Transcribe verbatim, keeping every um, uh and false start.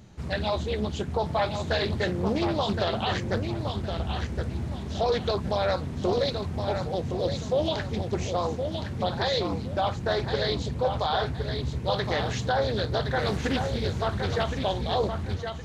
En als iemand zijn kop uitsteekt en niemand daarachter, niemand daarachter, gooit ook maar een blik of, of, of volgt die persoon. Van hé, hey, daar steekt er eens zijn kop uit, want ik heb steunen. Dat kan op drie, vier vakjes afstand ook.